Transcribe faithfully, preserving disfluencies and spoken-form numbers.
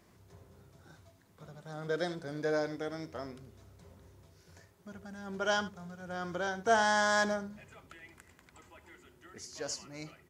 It's just me.